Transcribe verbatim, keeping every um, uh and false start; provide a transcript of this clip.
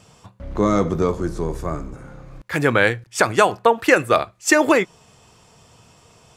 怪不得会做饭呢。看见没？想要当骗子，先会。